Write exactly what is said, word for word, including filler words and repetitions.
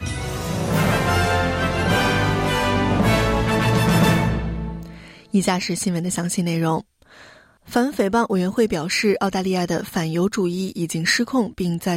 以下是新闻的详细内容。反诽谤委员会表示，澳大利亚的反犹主义已经失控，并在